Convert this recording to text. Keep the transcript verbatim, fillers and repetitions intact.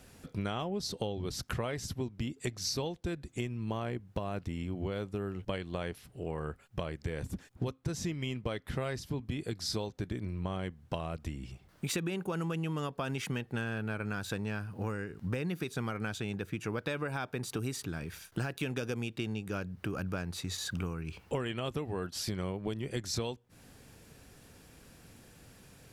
Now as always, Christ will be exalted in my body, whether by life or by death. What does he mean by Christ will be exalted in my body? Ibig sabihin kung ano man yung mga punishment na naranasan niya or benefits na maranasan niya in the future, whatever happens to his life, lahat yun gagamitin ni God to advance his glory. Or in other words, you know, when you exalt